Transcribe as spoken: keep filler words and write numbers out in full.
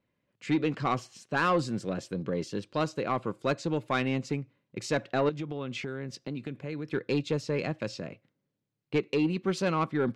Treatment costs thousands less than braces, plus they offer flexible financing, accept eligible insurance, and you can pay with your H S A F S A. Get eighty percent off your